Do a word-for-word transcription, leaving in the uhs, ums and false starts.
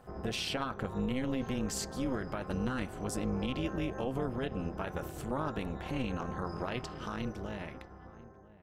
The shock of nearly being skewered by the knife was immediately overridden by the throbbing pain on her right hind leg.